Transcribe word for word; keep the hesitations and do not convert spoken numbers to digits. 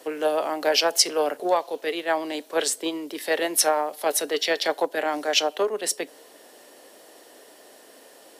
angajaților cu acoperirea unei părți din diferența față de ceea ce acoperă angajatorul, respectiv